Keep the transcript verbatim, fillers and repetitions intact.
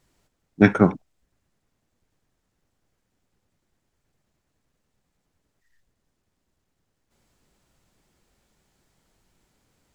D'accord.